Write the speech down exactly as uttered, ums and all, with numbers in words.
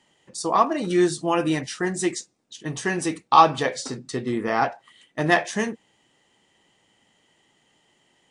So I'm going to use one of the intrinsic, intrinsic objects to, to do that. And that trend